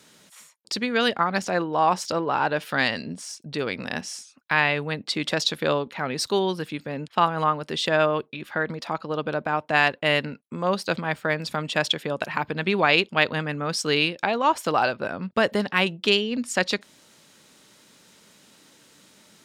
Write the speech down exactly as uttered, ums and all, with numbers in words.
To be really honest, I lost a lot of friends doing this. I went to Chesterfield County Schools. If you've been following along with the show, you've heard me talk a little bit about that. And most of my friends from Chesterfield that happen to be white, white women mostly, I lost a lot of them. But then I gained such a